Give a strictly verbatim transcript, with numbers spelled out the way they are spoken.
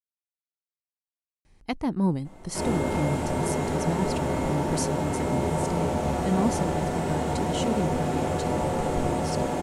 At that moment, the steward came up to listen to his master in the proceedings at Lincoln's Day, and also with regard to the shooting party to the proposed.